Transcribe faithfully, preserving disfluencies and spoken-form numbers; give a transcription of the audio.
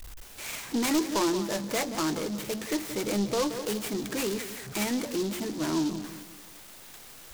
Many forms of debt bondage existed in both ancient Greece and ancient Rome.